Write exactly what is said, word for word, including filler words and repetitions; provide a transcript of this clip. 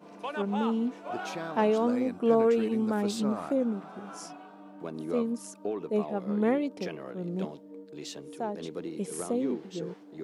For me, I only glory in my infirmities, when you since have all the they power, have merited for me don't listen to such anybody a around you. So